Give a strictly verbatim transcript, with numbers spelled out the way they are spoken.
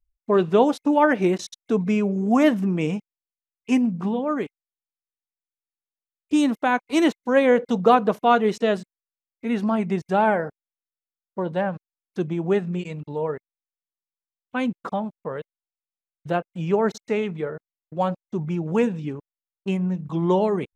for those who are His to be with me in glory. He, in fact, in His prayer to God the Father, He says, it is my desire for them to be with me in glory. Find comfort that your Savior wants to be with you in glory.